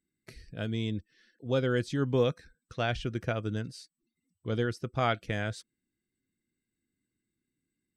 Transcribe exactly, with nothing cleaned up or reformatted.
I mean, whether it's your book, Clash of the Covenants, whether it's the podcast,